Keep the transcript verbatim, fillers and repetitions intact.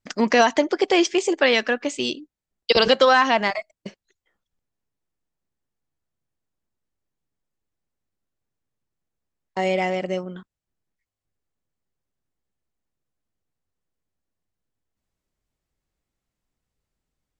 Aunque va a estar un poquito difícil, pero yo creo que sí. Yo creo que tú vas a ganar. A ver, a ver, de uno.